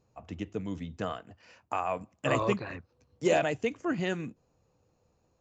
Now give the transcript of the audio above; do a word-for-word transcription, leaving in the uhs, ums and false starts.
to get the movie done. Um, and oh, I think, okay. yeah, and I think for him,